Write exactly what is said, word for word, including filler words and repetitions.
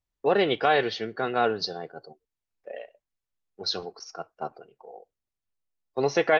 我に返る瞬間があるんじゃないかと思って、もしも僕使った後にこう、この世界